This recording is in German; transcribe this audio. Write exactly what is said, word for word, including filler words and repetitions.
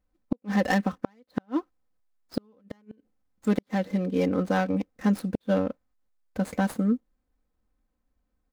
gucken halt einfach weiter. So, und dann würde ich halt hingehen und sagen, kannst du bitte das lassen?